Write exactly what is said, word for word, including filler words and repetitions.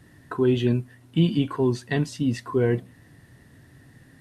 equation E equals mc squared